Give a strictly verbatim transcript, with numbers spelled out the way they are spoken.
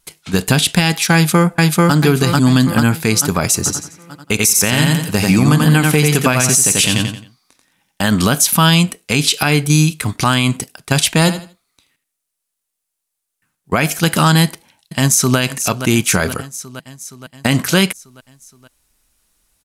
the touchpad driver under the Human Interface Devices. Expand the Human Interface Devices section, and let's find H I D compliant touchpad. Right-click on it and select Update Driver, and click